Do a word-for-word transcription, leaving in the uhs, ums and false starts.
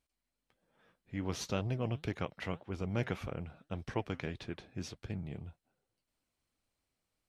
He was standing on a pickup truck with a megaphone and propagated his opinion.